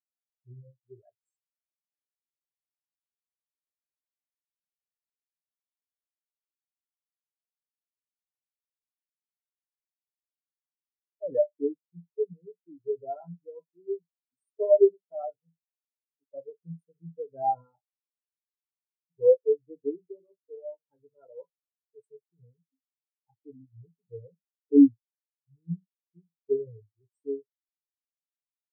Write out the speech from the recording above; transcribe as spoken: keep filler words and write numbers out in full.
de likes. Olha, eu curto muito jogar jogos de história, no caso. Eu estava pensando em jogar. Eu joguei o God of War Ragnarok recentemente. Achei muito bom. Foi muito bom. Você